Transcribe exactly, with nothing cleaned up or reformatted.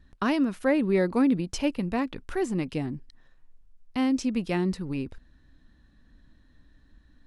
I am afraid we are going to be taken back to prison again." And he began to weep.